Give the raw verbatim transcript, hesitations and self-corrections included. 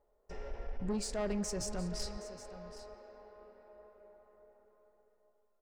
Restarting systems.